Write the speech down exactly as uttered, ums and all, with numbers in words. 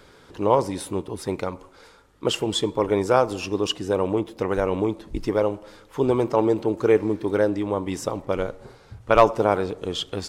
Nós, e isso notou-se em campo, mas fomos sempre organizados, os jogadores quiseram muito, trabalharam muito e tiveram fundamentalmente um querer muito grande e uma ambição para, para alterar as, as,